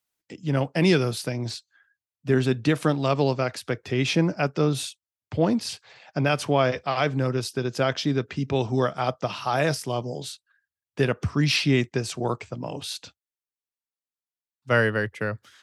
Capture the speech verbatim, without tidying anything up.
you know, any of those things, there's a different level of expectation at those points. And that's why I've noticed that it's actually the people who are at the highest levels that appreciate this work the most. Very, very true.